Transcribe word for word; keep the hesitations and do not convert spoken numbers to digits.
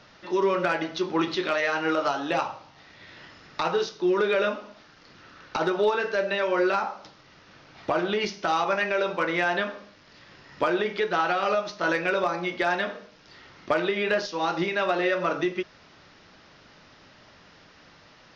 മണിക്കൂർ കൊണ്ട് അടിച്ചു പൊളിച്ച് കളയാനുള്ളതല്ല. അത് സ്കൂളുകളും അതുപോലെ തന്നെ ഉള്ള പള്ളി സ്ഥാപനങ്ങളും പണിയാനും പള്ളിക്ക് ധാരാളം സ്ഥലങ്ങൾ വാങ്ങിക്കാനും പള്ളിയുടെ സ്വാധീന വലയം വർദ്ധിപ്പിക്കാനും